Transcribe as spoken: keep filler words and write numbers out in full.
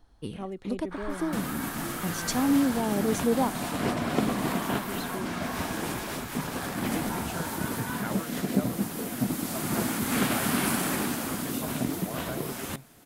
Probably paid Look your at the bill. pavilion and tell me why it is lit up.